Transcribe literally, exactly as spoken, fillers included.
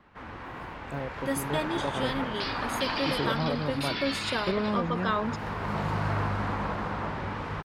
Eh, The posible Spanish kita kalau generally accepted isulah accounting normal. principles chart Itulah of normal. accounts